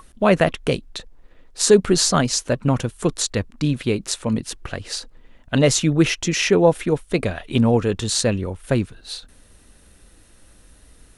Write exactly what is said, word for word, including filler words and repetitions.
Why that gate, so precise that not a footstep deviates from its place, unless you wish to show off your figure in order to sell your favours?